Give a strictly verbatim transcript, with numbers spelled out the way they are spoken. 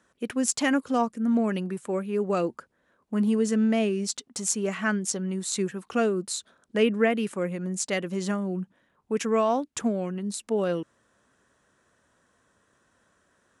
It was ten o'clock in the morning before he awoke, when he was amazed to see a handsome new suit of clothes laid ready for him instead of his own, which were all torn and spoiled.